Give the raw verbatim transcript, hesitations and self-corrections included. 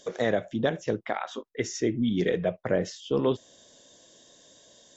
era affidarsi al caso e seguire dappresso lo